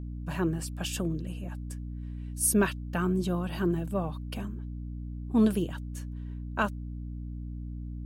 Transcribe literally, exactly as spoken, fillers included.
och hennes personlighet. Smärtan gör henne vaken. Hon vet att